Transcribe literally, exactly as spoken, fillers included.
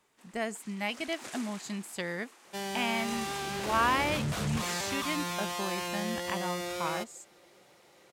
does negative emotion serve, and why you shouldn't avoid them at all costs?